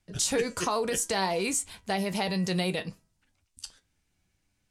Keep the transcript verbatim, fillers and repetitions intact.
two coldest days they have had in Dunedin.